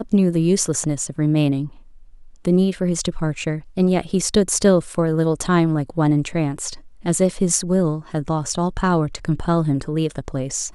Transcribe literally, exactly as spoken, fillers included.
knew the uselessness of remaining, the need for his departure, and yet he stood still for a little time like one entranced, as if his will had lost all power to compel him to leave the place.